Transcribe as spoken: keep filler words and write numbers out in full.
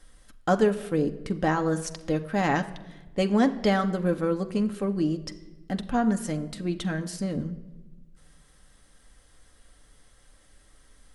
Other free to ballast their craft, they went down the river looking for wheat and promising to return soon.